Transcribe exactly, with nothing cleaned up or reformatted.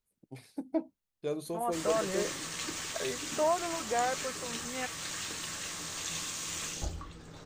Já não sou fã Nossa, igual do olha, Portãozinho. em todo lugar, portãozinho é